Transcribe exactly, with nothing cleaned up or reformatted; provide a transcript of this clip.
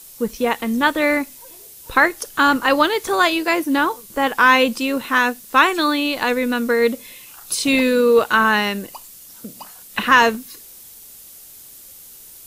with yet another part. Um, I wanted to let you guys know that I do have, finally, I remembered to um, have